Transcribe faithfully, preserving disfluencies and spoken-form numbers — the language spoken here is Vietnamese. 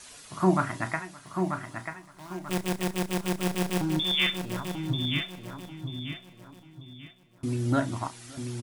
không có hại là các không có hại là các không có mình mượn của họ.